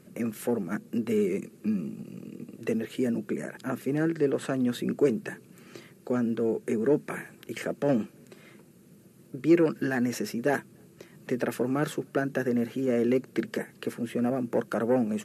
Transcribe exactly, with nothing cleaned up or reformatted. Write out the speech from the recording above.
en forma de, de energía nuclear. A final de los años cincuenta, cuando Europa y Japón vieron la necesidad de transformar sus plantas de energía eléctrica que funcionaban por carbón en